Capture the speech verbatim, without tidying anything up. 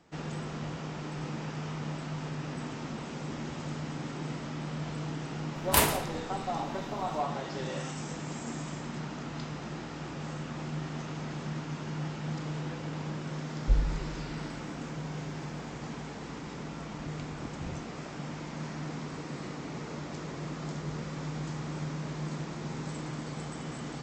よんばんさんばんお客様ご案内中です。